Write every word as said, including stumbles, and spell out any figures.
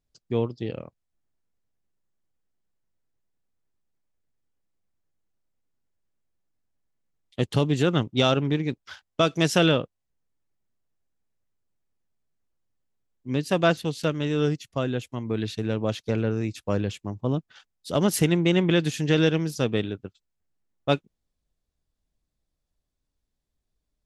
Yordu ya. E tabii canım. Yarın bir gün. Bak mesela mesela ben sosyal medyada hiç paylaşmam böyle şeyler. Başka yerlerde de hiç paylaşmam falan. Ama senin benim bile düşüncelerimiz de bellidir. Bak